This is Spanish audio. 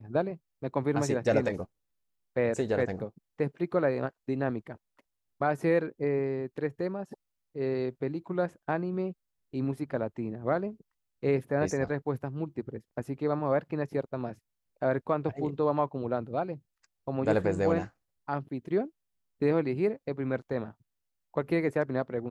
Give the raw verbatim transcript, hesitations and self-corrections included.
Dale, me confirma si Así, las ya la tienes. tengo. Sí, ya la tengo. Perfecto. Te explico la dina- dinámica. Va a ser eh, tres temas, eh, películas, anime y música latina, ¿vale? Este, van a tener Listo. respuestas múltiples, así que vamos a ver quién acierta más. A ver cuántos Ay, puntos vamos acumulando, ¿dale? Como yo dale fui pues un de buen una. anfitrión, te dejo elegir el primer tema. ¿Cuál quiere que sea la primera pregunta?